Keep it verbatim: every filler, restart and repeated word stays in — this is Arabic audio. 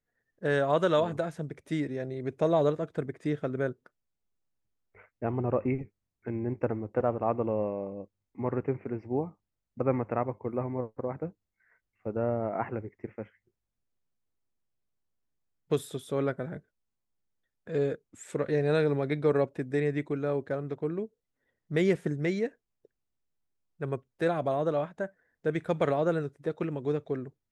آه، عضله واحده احسن بكتير، يعني بتطلع عضلات اكتر بكتير، خلي بالك. يا عم انا رايي ان انت لما بتلعب العضله مرتين في الاسبوع بدل ما تلعبها كلها مره واحده، فده احلى بكتير فشخ. بص بص اقول لك على حاجه. آه، في رأ- يعني انا لما جيت جربت الدنيا دي كلها والكلام ده كله، مية في المية لما بتلعب على عضله واحده، ده بيكبر العضله انك تديها كل مجهودك كله.